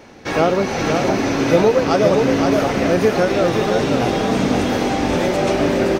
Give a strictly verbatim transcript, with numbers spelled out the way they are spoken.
चार बजे जम्मू में आ जाओ, आ जाओ ऐसे ठहर जाओ।